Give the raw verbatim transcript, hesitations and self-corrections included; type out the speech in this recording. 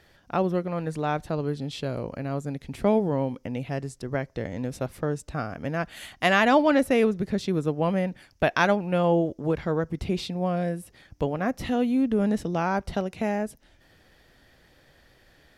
I was working on this live television show, and I was in the control room, and they had this director, and it was her first time. And I and I don't want to say it was because she was a woman, but I don't know what her reputation was. But when I tell you, during this live telecast,